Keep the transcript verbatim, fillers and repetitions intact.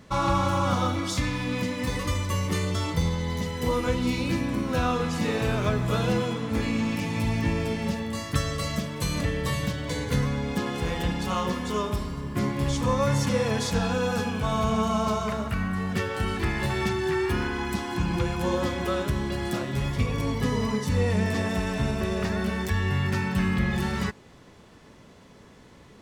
我们因了解而分离，在人潮中别说些什么，因为我们再也听不见。